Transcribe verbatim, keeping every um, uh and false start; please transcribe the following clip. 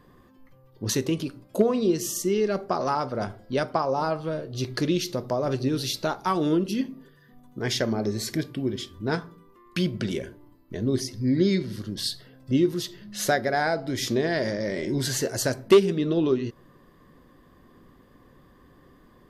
Você tem que conhecer a palavra. E a palavra de Cristo, a palavra de Deus está aonde? Nas chamadas Escrituras, na Bíblia, né? Nos livros, livros sagrados, né? Usa essa terminologia.